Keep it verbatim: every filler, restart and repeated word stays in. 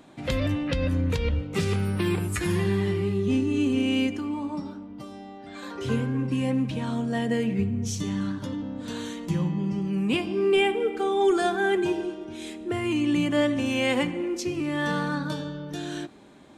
采一朵天边飘来的云霞，用年年勾勒你美丽的脸颊。